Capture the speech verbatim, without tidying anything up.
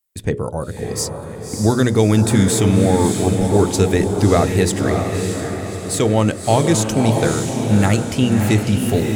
newspaper articles. We're going to go into some more reports of it throughout history. So on August twenty-third, nineteen fifty-four,